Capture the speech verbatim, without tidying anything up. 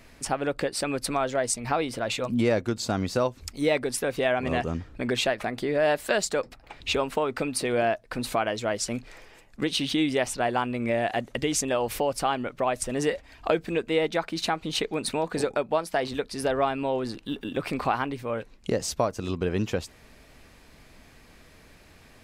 Let's have a look at some of tomorrow's racing. How are you today, Sean? Yeah, good, Sam. Yourself? Yeah, good stuff. Yeah, I'm, well in, a, I'm in good shape, thank you. Uh, first up, Sean, before we come to uh, come to Friday's racing, Richard Hughes yesterday landing a, a, a decent little four-timer at Brighton. Has it opened up the uh, Jockeys Championship once more? Because at, at one stage it looked as though Ryan Moore was l- looking quite handy for it. Yeah, it sparked a little bit of interest.